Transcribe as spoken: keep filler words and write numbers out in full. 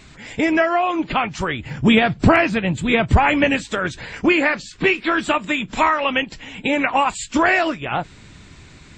In their own country, we have presidents, we have prime ministers, we have speakers of the parliament in Australia